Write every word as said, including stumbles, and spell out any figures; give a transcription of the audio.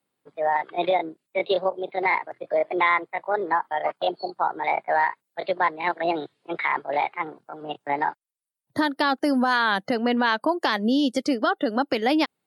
แต่ว่าในเดือนเดือนที่หกมิถุนายนก็สิเปิดเป็นด่านสากลเนาะก็เตรียมความพร้อมมาแล้วแต่ว่าปัจจุบันนี้เฮาก็ยังยังข้ามบ่แล้วทั้งสองเมตรแล้วเนาะท่านกล่าวตื่มว่าถึงแม้นว่าโครงการนี้จะถูกเว้าถึงมาเป็นระยะ